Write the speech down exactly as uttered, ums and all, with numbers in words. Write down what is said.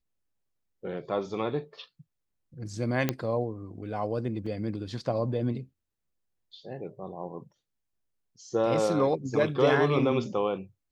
آه، بتاع الزمالك. الزمالك اه. والعواد اللي بيعمله ده، شفت عواد بيعمل ايه؟ مش عارف بقى العوض. بس تحس ان آه، هو بجد الزملكاويه بيقولوا ان ده يعني. مستواني.